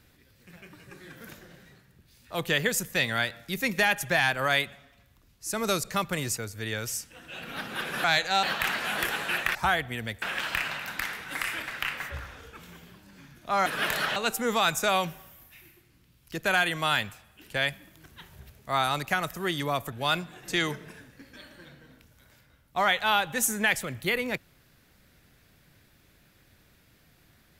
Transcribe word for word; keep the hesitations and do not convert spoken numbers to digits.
Okay, here's the thing, right? You think that's bad, all right? Some of those companies, those videos, all right, uh, hired me to make. All right, uh, let's move on. So, get that out of your mind, okay? All right, on the count of three, you up for one, two. All right, uh, this is the next one. Getting a